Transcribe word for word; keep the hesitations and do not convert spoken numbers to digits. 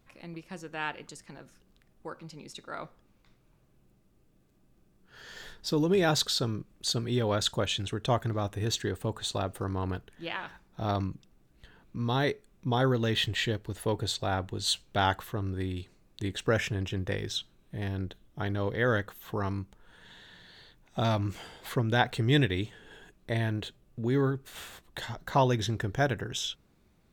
And because of that, it just kind of, work continues to grow. So let me ask some, some E O S questions. We're talking about the history of Focus Lab for a moment. Yeah. Um, my, my relationship with Focus Lab was back from the, the Expression Engine days. And I know Eric from, um, from that community, and we were co- colleagues and competitors.